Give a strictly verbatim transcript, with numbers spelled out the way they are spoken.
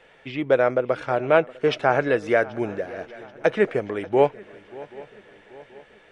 ژی بەرامبەر بە خانمان هێشتا هەر لە زیادبووندایە. ئەکرێ پێم بڵێی بۆ؟